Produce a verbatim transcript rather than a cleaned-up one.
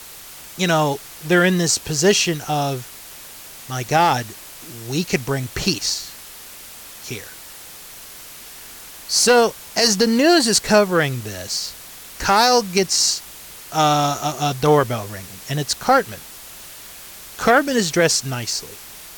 you know, they're in this position of, my God, we could bring peace here. So, as the news is covering this, Kyle gets uh, a, a doorbell ringing, and it's Cartman. Cartman is dressed nicely.